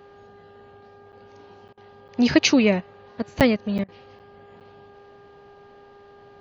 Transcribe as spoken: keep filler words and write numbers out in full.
Не хочу я! Отстань от меня!